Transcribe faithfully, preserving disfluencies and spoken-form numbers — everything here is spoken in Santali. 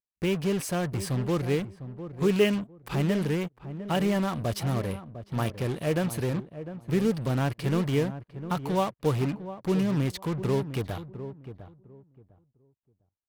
ᱯᱮᱜᱮᱞ ᱥᱟ ᱰᱤᱥᱮᱢᱵᱚᱨ ᱨᱮ ᱦᱩᱭᱞᱮᱱ ᱯᱷᱟᱭᱱᱮᱞ ᱨᱮ ᱟᱨᱮᱭᱟᱱᱟᱜ ᱵᱟᱪᱷᱱᱟᱣ ᱨᱮ ᱢᱟᱭᱠᱮᱞ ᱮᱰᱟᱢᱥ ᱨᱮᱱ ᱵᱤᱨᱩᱫᱷ ᱵᱟᱱᱟᱨ ᱠᱷᱮᱞᱳᱰᱤᱭᱟᱹ ᱟᱠᱚᱣᱟᱜ ᱯᱟᱹᱦᱤᱞ ᱯᱩᱱᱭᱟ ᱢᱮᱪ ᱠᱚ ᱰᱨᱚ ᱠᱮᱫᱟ ᱾